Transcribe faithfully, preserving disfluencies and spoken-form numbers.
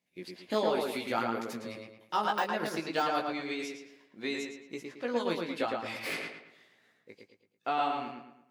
He'll always be John Wick to me. I'm, I've never seen the John Wick movies, but he'll always be John Wick. Um...